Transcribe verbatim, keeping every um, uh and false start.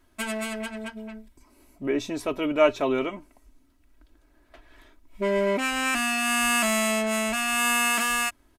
Beşinci satırı bir daha çalıyorum.